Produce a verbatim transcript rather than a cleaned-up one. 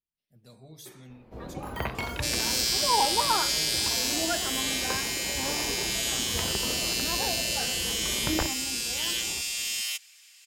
And the horseman. 어머, 엄마! 이모가 다 먹는다.